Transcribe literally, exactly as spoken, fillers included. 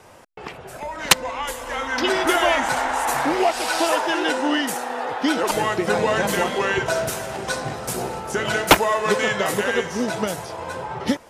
What a first delivery! That's one to wind them ways. Tell them forward in the look at the movement.